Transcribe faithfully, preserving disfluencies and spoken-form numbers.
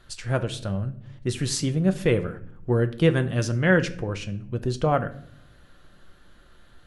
Mister Heatherstone is receiving a favor were it given as a marriage portion with his daughter.